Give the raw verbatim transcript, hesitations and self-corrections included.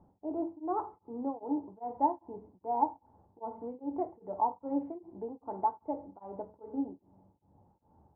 It is not known whether his death was related to the operations being conducted by the police.